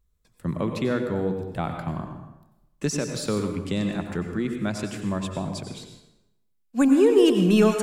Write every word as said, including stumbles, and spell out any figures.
from O T R gold dot com. This episode will begin after a brief message from our sponsors. When you need meal